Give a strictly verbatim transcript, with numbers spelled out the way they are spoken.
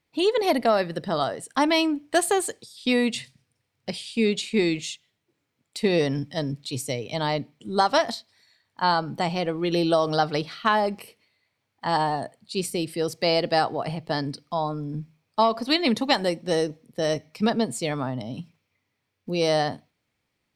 He even had to go over the pillows. I mean, this is huge, a huge, huge turn in Jessie, and I love it. Um, they had a really long, lovely hug. Uh, Jessie feels bad about what happened on – oh, because we didn't even talk about the, the, the commitment ceremony where